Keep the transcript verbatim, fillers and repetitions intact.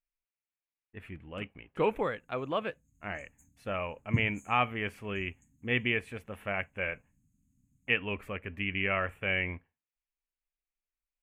If you'd like me to. Go for it. I would love it. All right. So, I mean, obviously, maybe it's just the fact that it looks like a D D R thing.